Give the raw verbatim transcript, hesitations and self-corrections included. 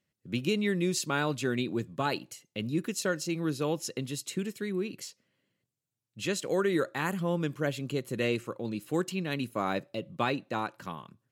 Begin your new smile journey with Byte, and you could start seeing results in just two to three weeks. Just order your at-home impression kit today for only fourteen ninety-five dollars at byte dot com.